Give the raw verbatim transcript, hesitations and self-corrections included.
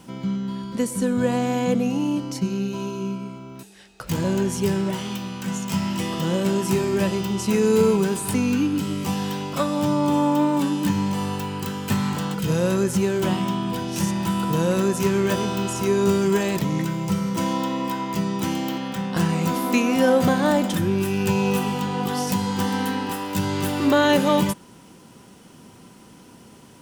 the serenity. Close your eyes, close your eyes, you will see. Oh, close your eyes, close your eyes, you're ready. I feel my dreams, my hopes.